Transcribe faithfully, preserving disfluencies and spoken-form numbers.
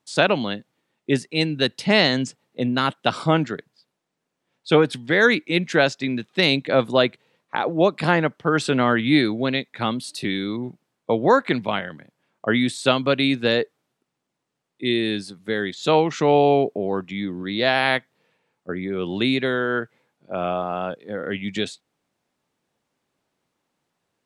settlement is in the tens and not the hundreds. So it's very interesting to think of like, how, what kind of person are you when it comes to a work environment? Are you somebody that is very social, or do you react? Are you a leader? Uh, are you just